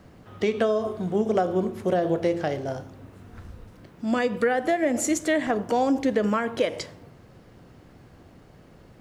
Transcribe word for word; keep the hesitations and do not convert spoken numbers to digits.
Tito buk lagun furai gote khaila. My brother and sister have gone to the market.